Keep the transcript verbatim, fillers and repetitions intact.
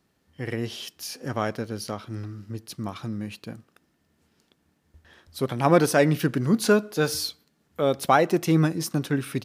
recht erweiterte Sachen mitmachen möchte. So, dann haben wir das eigentlich für Benutzer. Das äh, zweite Thema ist natürlich für